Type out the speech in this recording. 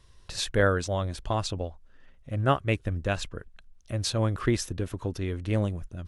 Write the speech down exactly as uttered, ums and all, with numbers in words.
to spare as long as possible and not make them desperate, and so increase the difficulty of dealing with them.